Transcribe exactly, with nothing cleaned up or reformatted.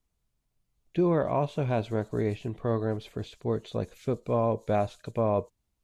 Dewar also has recreation programs for sports like football, basketball,